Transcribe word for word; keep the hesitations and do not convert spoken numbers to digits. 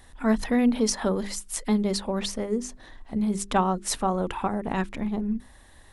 Arthur and his hosts and his horses and his dogs followed hard after him.